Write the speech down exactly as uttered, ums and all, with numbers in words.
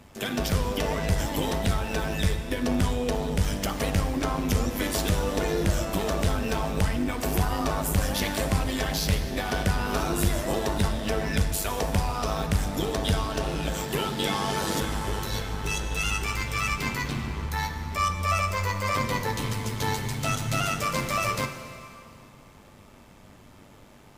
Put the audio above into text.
Control, go y'all and let them know. Drop it down and move it slow. Go y'all and wind up fast. Shake your body and shake that ass. Oh y'all, you look so bad. Go y'all, go y'all.